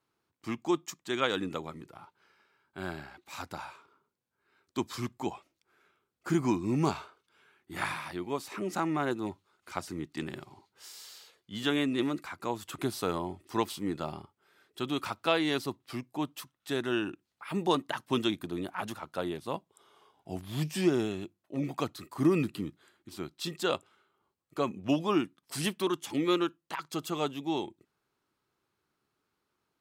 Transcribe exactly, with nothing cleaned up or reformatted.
불꽃 축제가 열린다고 합니다. 에, 바다, 또 불꽃, 그리고 음악. 야, 이거 상상만 해도 가슴이 뛰네요. 이정혜님은 가까워서 좋겠어요. 부럽습니다. 저도 가까이에서 불꽃 축제를 한번 딱 본 적이 있거든요. 아주 가까이에서. 어, 우주에 온 것 같은 그런 느낌이 있어요. 진짜 그러니까 목을 구십 도로 정면을 딱 젖혀가지고